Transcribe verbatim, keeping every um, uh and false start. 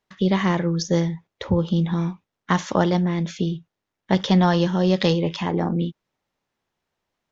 تحقیر هر روزه، توهین‌ها، افعال منفی و کنایه‌های غیر کلامی